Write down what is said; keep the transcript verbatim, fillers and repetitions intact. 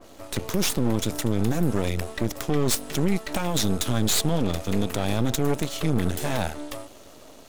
to push the water through a membrane with pores three thousand times smaller than the diameter of a human hair.